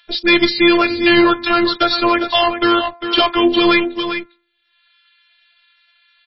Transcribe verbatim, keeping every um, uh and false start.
This Navy SEAL and New York Times bestselling author, Jocko Willink.